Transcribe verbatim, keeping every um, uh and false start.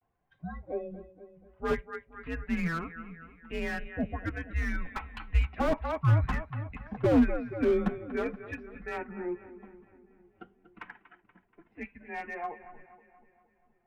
Right, right in there, and we're going to do the top screw is exposed, so that's just a matter of taking that out.